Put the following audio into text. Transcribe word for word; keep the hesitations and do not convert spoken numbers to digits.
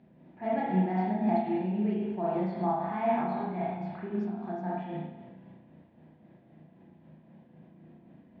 Private investment has remained weak for years, while high household debt has crimped consumption.